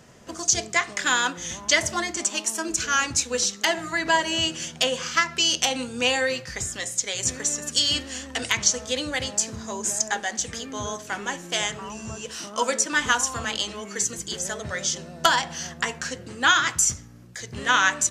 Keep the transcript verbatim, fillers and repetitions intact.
chick dot com. Just wanted to take some time to wish everybody a happy and Merry Christmas. Today is Christmas Eve. I'm actually getting ready to host a bunch of people from my family over to my house for my annual Christmas Eve celebration, but I could not, could not